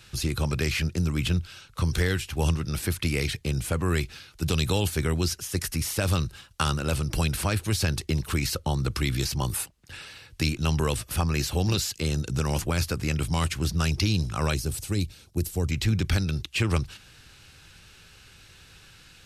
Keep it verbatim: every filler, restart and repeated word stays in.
See accommodation in the region compared to one hundred fifty-eight in February. The Donegal figure was sixty-seven, an eleven point five percent increase on the previous month. The number of families homeless in the northwest at the end of March was nineteen, a rise of three, with forty-two dependent children.